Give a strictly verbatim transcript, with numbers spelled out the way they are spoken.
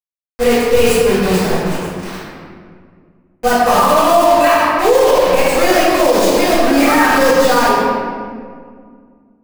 Great face producer. But the whole back, ooh, it's really cool. She did a really good job.